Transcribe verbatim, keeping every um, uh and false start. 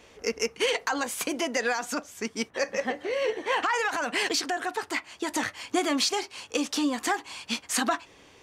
Allah senden de razı olsun. Hadi bakalım ışıkları kapat da yatak. Ne demişler? Erken yatan sabah